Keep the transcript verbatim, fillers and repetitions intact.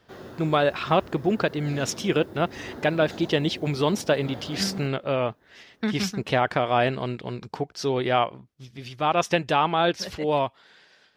nun mal hart gebunkert in Minas Tirith, ne? Gandalf geht ja nicht umsonst da in die tiefsten, äh, tiefsten Kerker rein und, und guckt so, ja, wie, wie war das denn damals vor